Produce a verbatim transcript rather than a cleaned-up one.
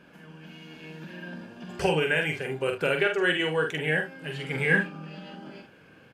pull in anything, but I uh, got the radio working here, as you can hear.